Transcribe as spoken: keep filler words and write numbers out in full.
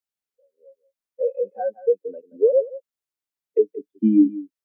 and, and kind of thinking like, what is the key